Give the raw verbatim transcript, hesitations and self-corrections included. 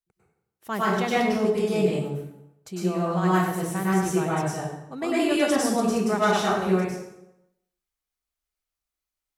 Find, Find a gentle beginning to your life as a fantasy writer. Or maybe, or maybe you're just wanting to brush up your